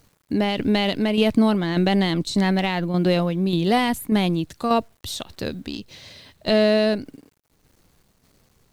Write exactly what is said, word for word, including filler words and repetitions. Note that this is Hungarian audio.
Mert, mert, mert ilyet normál ember nem csinál, mert átgondolja, hogy mi lesz, mennyit kap, stb. Ö,